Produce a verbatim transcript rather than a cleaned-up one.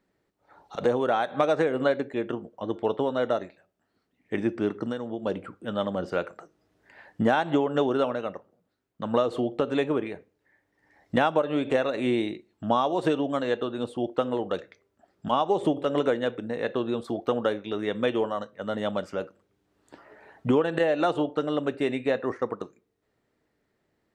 അദ്ദേഹം ഒരു ആത്മകഥ എഴുതുന്നതായിട്ട് കേട്ടിരുന്നു, അത് പുറത്തു വന്നതായിട്ട് അറിയില്ല. എഴുതി തീർക്കുന്നതിന് മുമ്പ് മരിച്ചു എന്നാണ് മനസ്സിലാക്കേണ്ടത്. ഞാൻ ജോണിനെ ഒരു തവണ കണ്ടു. നമ്മൾ ആ സൂക്തത്തിലേക്ക് വരിക. ഞാൻ പറഞ്ഞു ഈ കേരള ഈ മാവോ സേതുവാണ് ഏറ്റവും അധികം സൂക്തങ്ങൾ ഉണ്ടാക്കിയിട്ടുള്ളത്. മാവോ സൂക്തങ്ങൾ കഴിഞ്ഞാൽ പിന്നെ ഏറ്റവും അധികം സൂക്തം ഉണ്ടാക്കിയിട്ടുള്ളത് എം എ ജോണാണ് എന്നാണ് ഞാൻ മനസ്സിലാക്കുന്നത്. ജോണിൻ്റെ എല്ലാ സൂക്തങ്ങളിലും വെച്ച് എനിക്ക് ഏറ്റവും ഇഷ്ടപ്പെട്ടത്